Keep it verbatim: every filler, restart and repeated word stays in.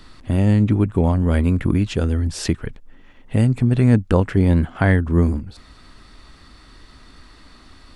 and you would go on writing to each other in secret, and committing adultery in hired rooms.